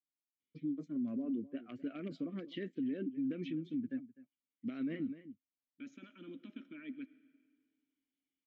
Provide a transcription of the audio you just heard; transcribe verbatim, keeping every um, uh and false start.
مثلًا مع بعض وبتاع، أصل أنا بصراحة شايف الريال إن ده مش الموسم بتاعه، بأمانة. بس أنا أنا متّفق معاك بس